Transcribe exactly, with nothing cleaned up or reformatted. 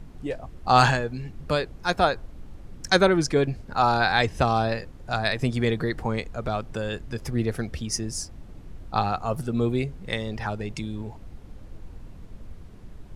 Yeah. Um, but I thought, I thought it was good. Uh, I thought, uh, I think you made a great point about the, the three different pieces uh, of the movie and how they do